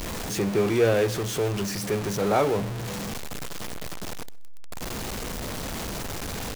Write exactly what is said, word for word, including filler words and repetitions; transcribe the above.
Si en teoría esos son resistentes al agua.